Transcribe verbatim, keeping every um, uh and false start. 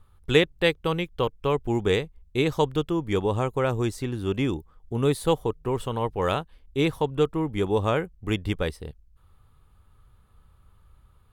Plate tectonic তত্ত্বৰ পূৰ্বে এই শব্দটো ব্যৱহাৰ কৰা হৈছিল যদিও ঊনৈশ সত্তৰ চনৰ পৰা এই শব্দটোৰ ব্যৱহাৰ বৃদ্ধি পাইছে।